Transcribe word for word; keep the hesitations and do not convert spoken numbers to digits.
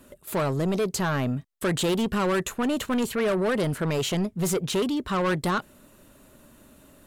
for a limited time. For J D Power twenty twenty-three award information, visit j d power dot com.